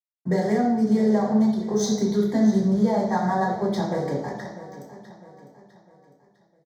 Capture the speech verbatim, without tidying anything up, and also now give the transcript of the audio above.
Berrehun milioi lagunek ikusi zituzten bi mila eta hamalauko txapelketak.